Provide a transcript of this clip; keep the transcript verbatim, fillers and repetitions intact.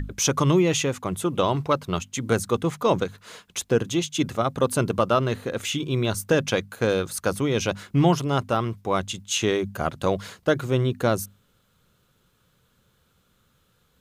Przekonuje się w końcu do płatności bezgotówkowych. czterdzieści dwa procent badanych wsi i miasteczek wskazuje, że można tam płacić kartą. Tak wynika z